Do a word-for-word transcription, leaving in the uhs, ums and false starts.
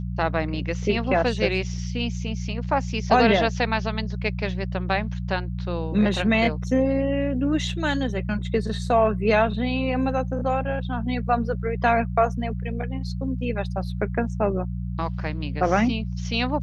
Está bem, amiga. O que Sim, é eu que vou fazer achas? isso. Sim, sim, sim. Eu faço isso. Agora já Olha, sei mais ou menos o que é que queres ver também, portanto é mas tranquilo. mete duas semanas, é que não te esqueças só a viagem é uma data de horas, nós nem vamos aproveitar quase nem o primeiro nem o segundo dia, vais estar super cansada, Ok, amiga. está bem? Sim, sim, eu vou